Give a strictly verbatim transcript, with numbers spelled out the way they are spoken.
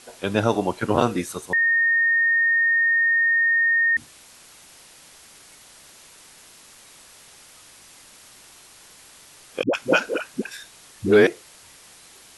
연애하고 뭐 결혼하는 데 있어서 왜?